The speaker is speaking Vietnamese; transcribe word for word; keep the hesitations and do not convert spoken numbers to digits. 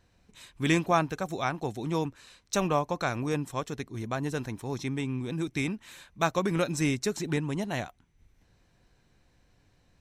Vì liên quan tới các vụ án của Vũ Nhôm, trong đó có cả nguyên Phó Chủ tịch Ủy ban Nhân dân Thành phố Hồ Chí Minh Nguyễn Hữu Tín, bà có bình luận gì trước diễn biến mới nhất này ạ?